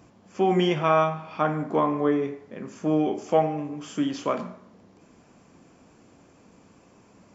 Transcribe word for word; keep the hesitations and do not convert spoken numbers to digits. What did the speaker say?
Foo Mee Har Han Guangwei and Fong Swee Suan